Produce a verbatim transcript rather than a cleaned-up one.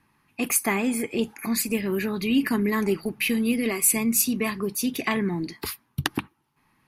Extize est considéré aujourd'hui comme l'un des groupes pionniers de la scène cybergothique allemande.